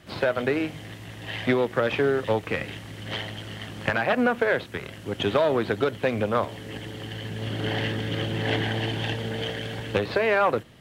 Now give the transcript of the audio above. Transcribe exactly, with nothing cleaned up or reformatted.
seventy, fuel pressure, okay. And I had enough airspeed, which is always a good thing to know. They say altitude